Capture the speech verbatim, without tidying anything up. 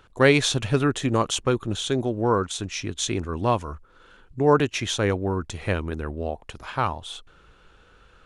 Grace had hitherto not spoken a single word since she had seen her lover, nor did she say a word to him in their walk to the house.